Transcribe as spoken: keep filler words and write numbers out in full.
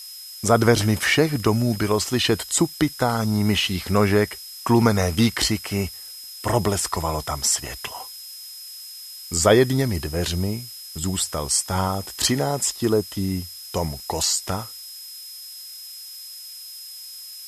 Za dveřmi všech domů bylo slyšet cupitání myších nožek, tlumené výkřiky, probleskovalo tam světlo. Za jedněmi dveřmi zůstal stát třináctiletý Tom Costa